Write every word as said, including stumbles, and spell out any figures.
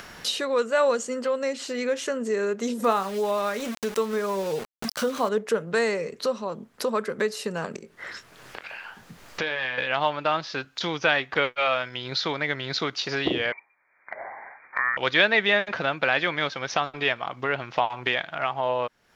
去过，在我心中那是一个圣洁的地方，我一直都没有很好的准备，做好做好准备去那里。对，然后我们当时住在一个民宿，那个民宿其实也，我觉得那边可能本来就没有什么商店嘛，不是很方便，然后